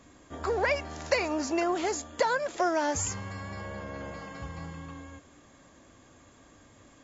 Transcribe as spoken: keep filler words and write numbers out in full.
Great things New has done for us.